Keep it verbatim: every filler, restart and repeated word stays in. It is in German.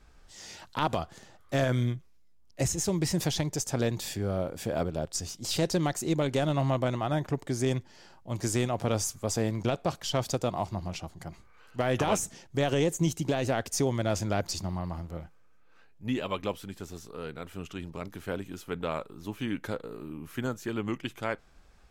Aber ähm, es ist so ein bisschen verschenktes Talent für, für R B Leipzig. Ich hätte Max Eberl gerne nochmal bei einem anderen Club gesehen und gesehen, ob er das, was er in Gladbach geschafft hat, dann auch nochmal schaffen kann. Weil das aber wäre jetzt nicht die gleiche Aktion, wenn er es in Leipzig nochmal machen würde. Nee, aber glaubst du nicht, dass das äh, in Anführungsstrichen brandgefährlich ist, wenn da so viel ka- finanzielle Möglichkeiten